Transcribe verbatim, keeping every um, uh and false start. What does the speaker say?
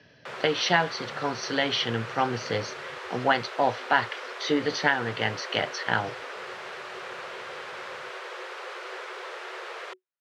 They shouted consolation and promises and went off back to the town again to get help.